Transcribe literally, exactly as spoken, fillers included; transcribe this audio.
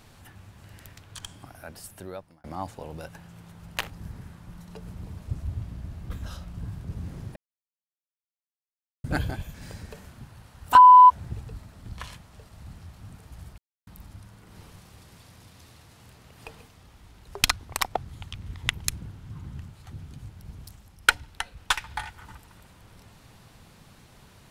I just threw up in my mouth a little bit.